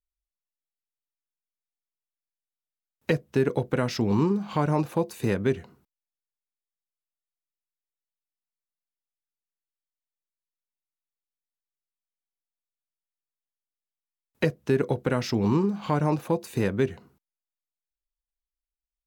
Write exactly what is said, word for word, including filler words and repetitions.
Etter operasjonen har han fått feber. Etter operasjonen har han fått feber.